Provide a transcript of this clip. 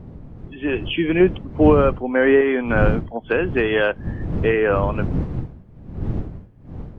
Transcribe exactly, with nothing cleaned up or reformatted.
Je, je suis venu pour pour marier une euh, Française et euh, et euh, on a